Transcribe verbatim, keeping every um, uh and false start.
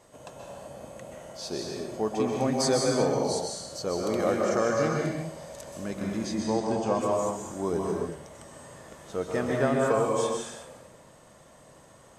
Let's see, fourteen point seven volts. So we are charging, we're making D C voltage off of wood. So it can be done, folks.